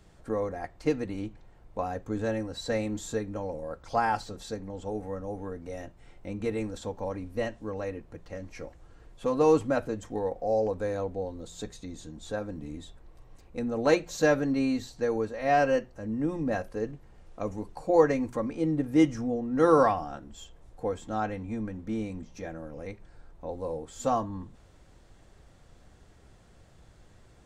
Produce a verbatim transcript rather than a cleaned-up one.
electrode activity by presenting the same signal or a class of signals over and over again and getting the so-called event-related potential. So those methods were all available in the sixties and seventies. In the late seventies, there was added a new method of recording from individual neurons, of course not in human beings generally, although some